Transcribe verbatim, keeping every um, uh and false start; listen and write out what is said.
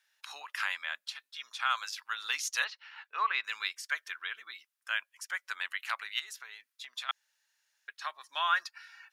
report came out. Jim Chalmers released it earlier than we expected, really. We don't expect them every couple of years, but Jim Chalmers, top of mind,